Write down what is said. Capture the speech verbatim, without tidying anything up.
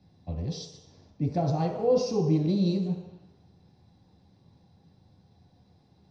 because I also believe